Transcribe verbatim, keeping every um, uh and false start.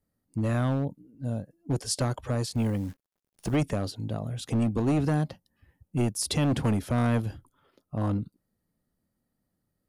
Now, uh, with the stock price nearing three thousand dollars, can you believe that? It's ten twenty-five on